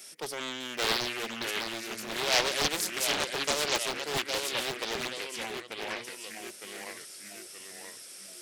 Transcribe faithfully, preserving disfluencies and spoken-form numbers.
pues son de ahí, de donde hay veces que se me ha dado la suerte de que sí,